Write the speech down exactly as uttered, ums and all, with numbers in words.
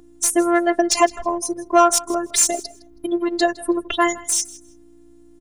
There were eleven tadpoles in a glass globe set in a window full of plants.